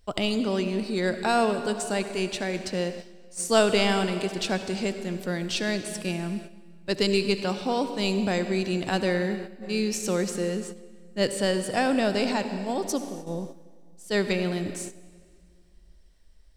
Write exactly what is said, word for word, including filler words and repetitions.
angle, you hear, oh, it looks like they tried to slow down and get the truck to hit them for insurance scam. But then you get the whole thing by reading other news sources that says, oh no, they had multiple surveillance